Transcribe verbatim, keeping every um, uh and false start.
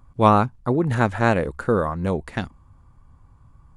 Why, I wouldn't have had it occur on no account.